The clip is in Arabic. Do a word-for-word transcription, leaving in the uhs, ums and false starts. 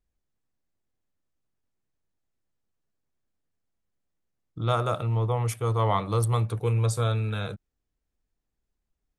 لا لا، الموضوع مش كده طبعا. لازم أن تكون مثلا